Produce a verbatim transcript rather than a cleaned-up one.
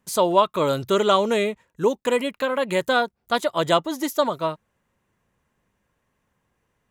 सव्वा कळंतर लावनय लोक क्रेडिट कार्डां घेतात ताचें अजापच दिसता म्हाका.